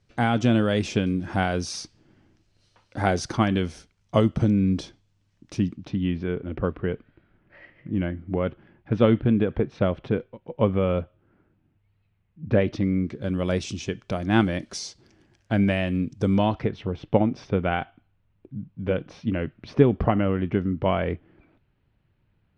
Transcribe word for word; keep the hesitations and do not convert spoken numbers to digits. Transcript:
our generation has has kind of opened, to to use a, an appropriate, you know, word, has opened up itself to other dating and relationship dynamics, and then the market's response to that, that's, you know, still primarily driven by